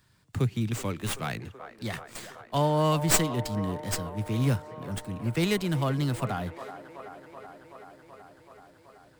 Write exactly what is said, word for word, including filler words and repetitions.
på hele folkets vegne. Ja, og vi sælger dine, altså vi vælger, undskyld, vi vælger dine holdninger for dig.